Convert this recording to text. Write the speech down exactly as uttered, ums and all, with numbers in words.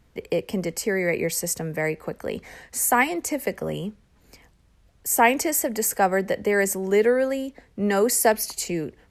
it can deteriorate your system very quickly. Scientifically, scientists have discovered that there is literally no substitute